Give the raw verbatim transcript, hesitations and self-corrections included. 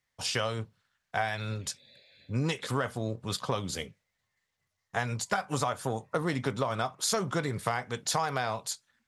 show, and Nick Revel was closing. And that was, I thought, a really good lineup. So good, in fact, that Time Out